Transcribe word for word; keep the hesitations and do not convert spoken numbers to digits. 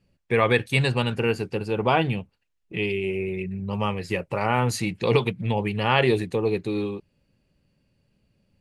Pero a ver, ¿quiénes van a entrar a ese tercer baño? Eh, no mames, ya trans y todo lo que, no binarios y todo lo que tú